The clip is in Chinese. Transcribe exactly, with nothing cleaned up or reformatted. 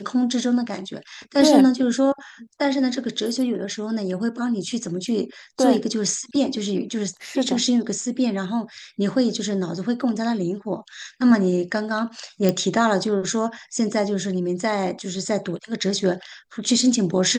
空之中的感觉。但是对呢，就是说，但是呢，这个哲学有的时候呢，也会帮你去怎么去做一对，个就是思辨，就是有就是是的，就是有个思辨，然后你会就是脑子会更加的灵活。那么你刚刚也提到了，就是说现在就是你们在就是在读那个哲学去申请博士。